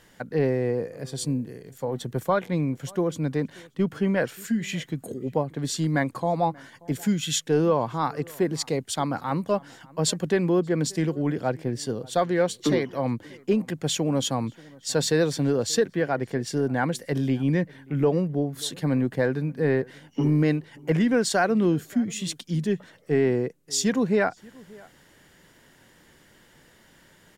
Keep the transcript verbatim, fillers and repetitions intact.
øh, altså sådan i forhold til befolkningen, forståelsen af den, det er jo primært fysiske grupper. Det vil sige, at man kommer et fysisk sted og har et fællesskab sammen med andre, og så på den måde bliver man stille og roligt radikaliseret. Så har vi også talt om enkeltpersoner, som så sætter sig ned og selv bliver radikaliseret nærmest alene. Lone wolves kan man jo kalde den. Øh, men alligevel så er der noget fysisk i det. Øh, siger du her,